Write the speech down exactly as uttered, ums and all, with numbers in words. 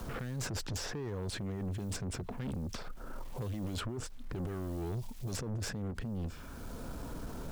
Francis de Sales, who made Vincent's acquaintance while he was with de Bérulle, was of the same opinion.